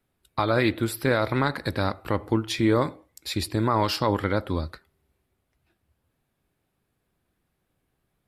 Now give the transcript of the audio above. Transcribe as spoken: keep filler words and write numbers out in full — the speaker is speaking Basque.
Hala dituzte armak eta propultsio sistema oso aurreratuak.